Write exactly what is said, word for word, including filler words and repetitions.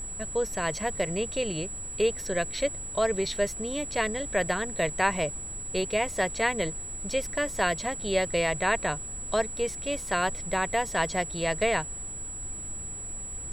को साझा करने के लिए एक सुरक्षित और विश्वसनीय चैनल प्रदान करता है, एक ऐसा चैनल जिसका साझा किया गया डाटा और किसके साथ डाटा साझा किया गया